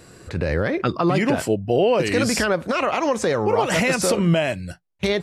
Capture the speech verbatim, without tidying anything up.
today, right? I, I like Beautiful that. boys. It's going to be kind of, not. A, I don't want to say a rough What about episode. Handsome men?